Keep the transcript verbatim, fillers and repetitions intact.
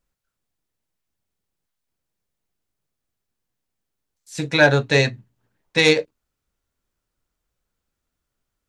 Sí, claro, te, te